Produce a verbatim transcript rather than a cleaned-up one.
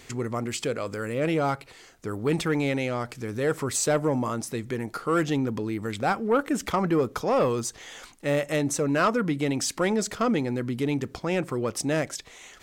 would have understood, oh, they're in Antioch, they're wintering Antioch, they're there for several months, they've been encouraging the believers. That work has come to a close, and, and so now they're beginning, spring is coming, and they're beginning to plan for what's next.